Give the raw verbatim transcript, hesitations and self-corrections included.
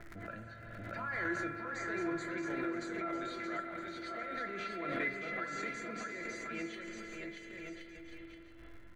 Tires, the first thing most people notice about this truck is a standard issue one big car, sixty-six inch